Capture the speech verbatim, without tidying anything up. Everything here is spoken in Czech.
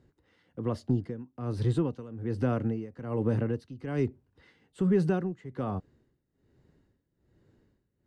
Vlastníkem a zřizovatelem hvězdárny je Královéhradecký kraj. Co hvězdárnu čeká?